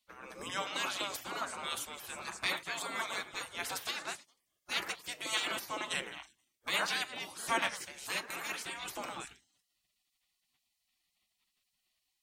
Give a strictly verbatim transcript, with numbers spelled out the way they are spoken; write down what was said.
Milyonlarca insan aslında sonuçlarında. Belki o zaman yaşasaydı derdik ki dünyanın sonu geliyor. Bence bu böyle bir şey. Zaten her şeyin sonu olur.